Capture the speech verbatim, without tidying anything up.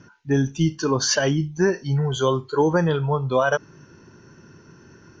del titolo Said in uso altrove nel mondo arabo.